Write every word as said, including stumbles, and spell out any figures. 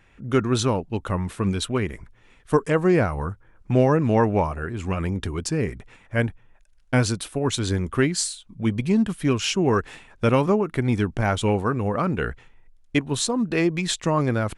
good result will come from this waiting. For every hour, more and more water is running to its aid, and as its forces increase, we begin to feel sure that although it can neither pass over nor under, it will someday be strong enough